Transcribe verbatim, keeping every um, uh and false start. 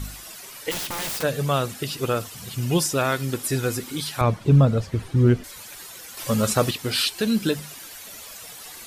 Ich weiß ja immer, ich oder ich muss sagen, beziehungsweise ich habe immer das Gefühl, und das habe ich bestimmt